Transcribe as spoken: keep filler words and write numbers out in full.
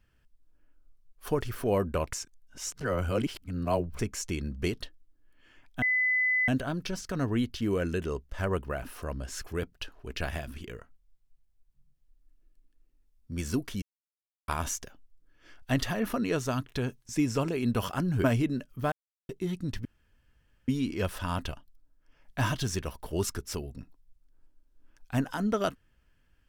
forty-four dots now sixteen bit, and I'm just gonna read you a little paragraph from a script which I have here. Mizuki raste. Ein Teil von ihr sagte, sie solle ihn doch anhören. Immerhin war er irgendwie wie ihr Vater. Er hatte sie doch großgezogen. Ein anderer